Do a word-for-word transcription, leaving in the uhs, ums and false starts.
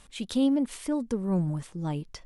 She came and filled the room with light.